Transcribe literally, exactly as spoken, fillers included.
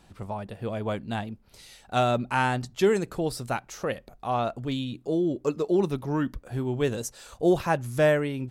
provider, who I won't name. Um, and during the course of that trip, uh, we all, all of the group who were with us, all had varying